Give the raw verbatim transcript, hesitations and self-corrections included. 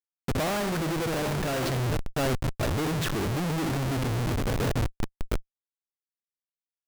Buying with a bit of advertising, like this will immediately begin.